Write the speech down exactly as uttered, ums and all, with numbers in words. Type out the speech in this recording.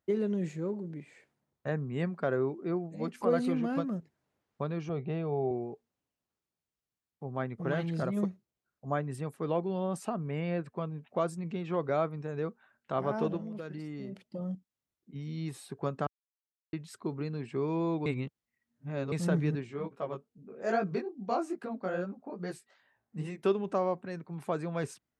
Ele é no jogo, bicho. É mesmo, cara. Eu, eu vou É te falar coisa que eu, jo- demais, quando, mano. quando eu joguei o, o O Minecraft, cara, foi, Minezinho. o Minezinho foi logo no lançamento, quando quase ninguém jogava, entendeu? Tava todo Caramba, mundo faz ali. tempo, então. Isso, quando tava descobrindo o jogo, ninguém, é, ninguém sabia Uhum. do jogo, tava. Era bem basicão, cara. Era no começo. E todo mundo tava aprendendo como fazer uma